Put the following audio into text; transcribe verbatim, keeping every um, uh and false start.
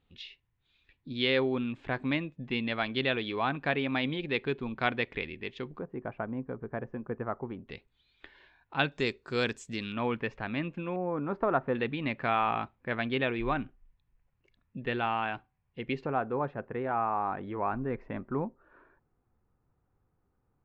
E un fragment din Evanghelia lui Ioan care e mai mic decât un card de credit, deci o bucățică așa mică pe care sunt câteva cuvinte. Alte cărți din Noul Testament nu, nu stau la fel de bine ca, ca Evanghelia lui Ioan. De la epistola a doua și a treia Ioan, de exemplu,